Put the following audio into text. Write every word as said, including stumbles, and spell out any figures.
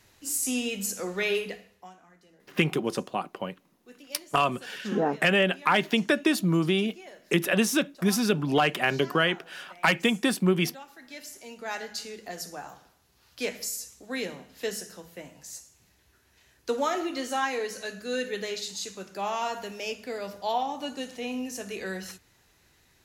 Seeds arrayed on our dinner table. I think it was a plot point. With the um, yeah. And then I think that this movie, it's this is a this is a like and a gripe. I think this movie's and offer gifts in gratitude as well. Gifts, real, physical things. The one who desires a good relationship with God, the maker of all the good things of the earth,